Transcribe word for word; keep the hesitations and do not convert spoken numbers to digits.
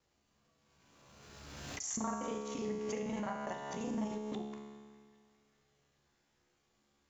смотреть фильм терминатор три на ютуб